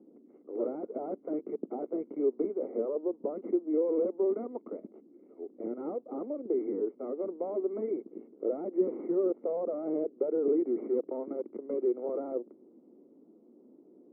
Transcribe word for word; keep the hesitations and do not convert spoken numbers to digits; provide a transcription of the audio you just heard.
Well, I, I think it, I think you'll be the hell of a bunch of your liberal Democrats. And I'll, I'm going to be here. It's not going to bother me. But I just sure thought I had better leadership on that committee than what I've